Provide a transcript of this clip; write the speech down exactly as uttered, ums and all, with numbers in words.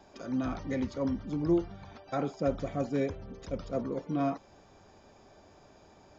ጥዕና ገሊጾም ዝብሉ ኣርስታት ዝሓዘ ጸብጻብ ልኡኽና